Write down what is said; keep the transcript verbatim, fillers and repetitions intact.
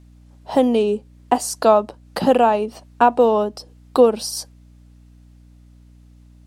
hynny, esgob, cyrraedd, a bod, gwrs.